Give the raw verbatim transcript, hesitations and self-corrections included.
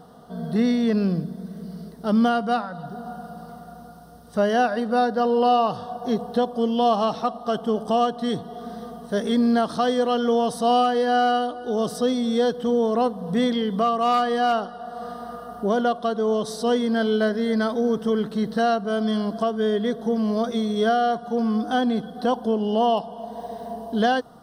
الدين. أما بعد، فيا عباد الله، اتقوا الله حق تقاته، فإن خير الوصايا وصية رب البرايا، ولقد وصينا الذين أوتوا الكتاب من قبلكم وإياكم أن اتقوا الله لا